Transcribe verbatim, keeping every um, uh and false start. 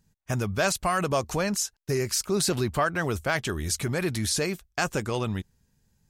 And the best part about Quince, they exclusively partner with factories committed to safe, ethical, and... Re-